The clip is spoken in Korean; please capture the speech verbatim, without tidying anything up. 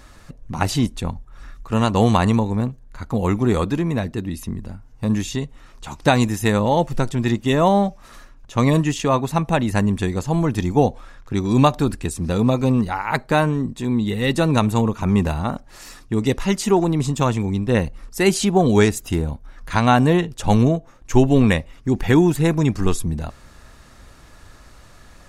맛이 있죠. 그러나 너무 많이 먹으면 가끔 얼굴에 여드름이 날 때도 있습니다. 현주 씨 적당히 드세요. 부탁 좀 드릴게요. 정현주 씨하고 삼팔이사님 저희가 선물 드리고 그리고 음악도 듣겠습니다. 음악은 약간 좀 예전 감성으로 갑니다. 요게 팔칠오구님 신청하신 곡인데 세시봉 오에스티예요. 강하늘, 정우, 조봉래 요 배우 세 분이 불렀습니다.